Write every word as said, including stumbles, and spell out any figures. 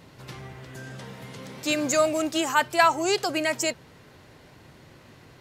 Kim Jong Un की हत्या हुई तो बिना चेत